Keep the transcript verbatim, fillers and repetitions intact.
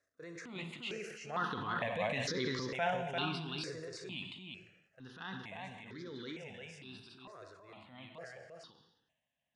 But in truth, the chief mark of our epic is a profound laziness and fatigue. And the fact that real laziness is the cause of the apparent bustle.